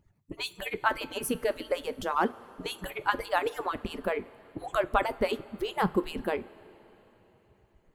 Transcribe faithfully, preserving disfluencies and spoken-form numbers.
நீங்கள் அதை நேசிக்கவில்லை என்றால் நீங்கள் அதை அணிய மாட்டீர்கள். உங்கள் பணத்தை வீணாக்குவீர்கள்.